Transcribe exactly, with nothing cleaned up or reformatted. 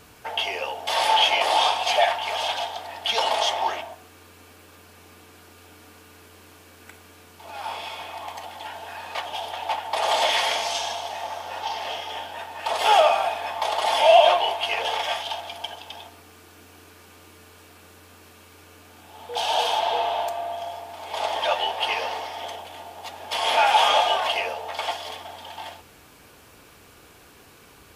Kill, kill, spectacular. Killing spree. Double kill. Double kill. Double kill.